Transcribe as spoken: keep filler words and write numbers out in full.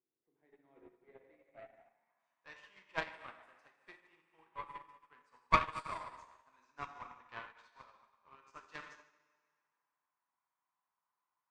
from Hayden Island, we have these back. They're huge A-frames. They take fifteen, forty by fifty prints on both sides, and there's another one in the garage as well. Oh, it looks like Gemma's